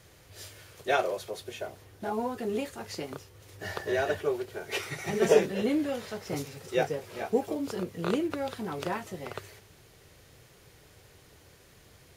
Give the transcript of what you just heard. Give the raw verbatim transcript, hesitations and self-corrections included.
Ja, dat was wel speciaal. Nou hoor ik een licht accent. Ja, dat geloof ik graag. En dat is een Limburgs accent, als ik het ja, goed heb. Ja, Hoe klopt. komt een Limburger nou daar terecht?